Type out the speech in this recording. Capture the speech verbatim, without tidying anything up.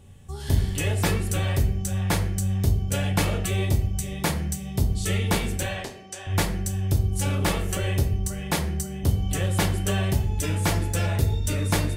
Guess who's back? Back again. Shady's back. Tell a friend. Guess who's back? Guess who's back? Guess who's